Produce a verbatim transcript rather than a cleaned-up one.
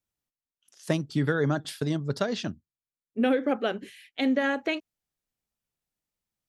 Thank you very much for the invitation. No problem. And uh, thank